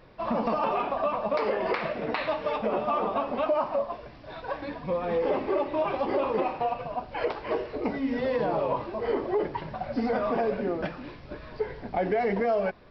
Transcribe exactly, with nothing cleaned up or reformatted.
Yeah. Hij werkt wel.